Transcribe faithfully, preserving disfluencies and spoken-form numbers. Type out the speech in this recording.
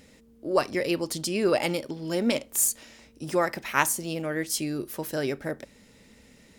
what you're able to do, and it limits your capacity in order to fulfill your purpose.